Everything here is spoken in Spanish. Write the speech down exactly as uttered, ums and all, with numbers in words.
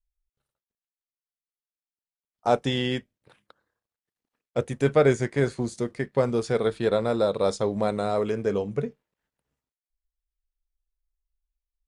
¿A ti, a ti te parece que es justo que cuando se refieran a la raza humana hablen del hombre?